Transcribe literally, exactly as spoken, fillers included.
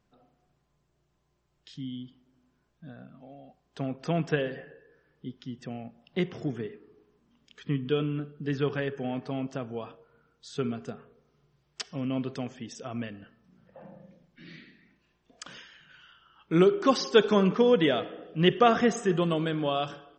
qui euh, t'ont tenté et qui t'ont éprouvé. Que tu nous donnes des oreilles pour entendre ta voix ce matin. Au nom de ton Fils. Amen. Le Costa Concordia n'est pas resté dans nos mémoires